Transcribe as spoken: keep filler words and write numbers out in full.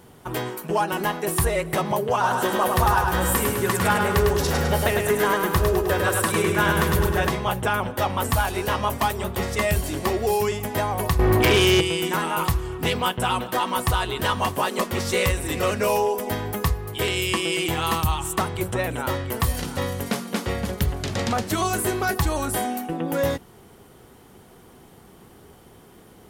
Bwana nateseka mawazo mapato sije zikanemusha mapenzi nanivuta nasikia nanivuta ni matamu kama sali na mafanyo kishenzi woi yeah. Ni matamu kama sali na mafanyo kishenzi no no yeah. Staki tena machozi machozi